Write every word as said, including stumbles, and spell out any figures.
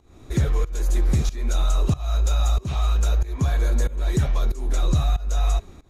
Причина, Лада, Лада, ты моя верная подруга, Лада.